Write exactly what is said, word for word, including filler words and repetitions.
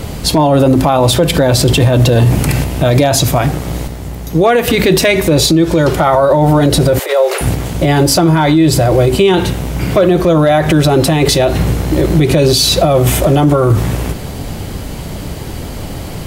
smaller than the pile of switchgrass that you had to uh, gasify. What if you could take this nuclear power over into the field and somehow use that way? You can't put nuclear reactors on tanks yet because of a number